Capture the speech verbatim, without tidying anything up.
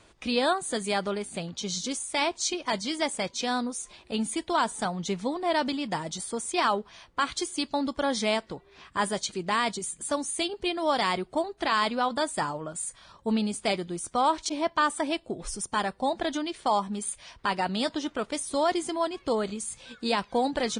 Crianças e adolescentes de sete a dezessete anos em situação de vulnerabilidade social participam do projeto. As atividades são sempre no horário contrário ao das aulas. O Ministério do Esporte repassa recursos para a compra de uniformes, pagamento de professores e monitores e a compra de